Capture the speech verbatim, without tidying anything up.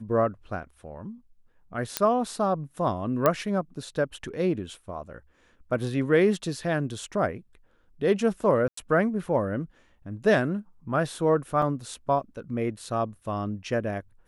broad platform, I saw Sab Fan rushing up the steps to aid his father, but as he raised his hand to strike, Dejah Thoris sprang before him, and then my sword found the spot that made Sab Fan Jeddak